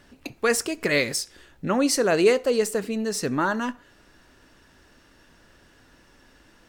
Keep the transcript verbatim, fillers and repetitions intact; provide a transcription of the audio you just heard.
Pues, ¿qué crees? No hice la dieta y este fin de semana